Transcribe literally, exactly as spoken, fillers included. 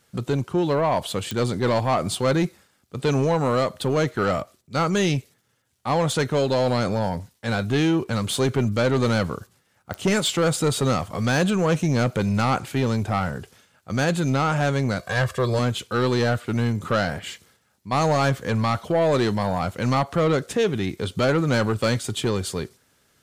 but then cool her off so she doesn't get all hot and sweaty, but then warm her up to wake her up. Not me. I want to stay cold all night long, and I do, and I'm sleeping better than ever. I can't stress this enough. Imagine waking up and not feeling tired. Imagine not having that after lunch, early afternoon crash. My life and my quality of my life and my productivity is better than ever thanks to Chili Sleep.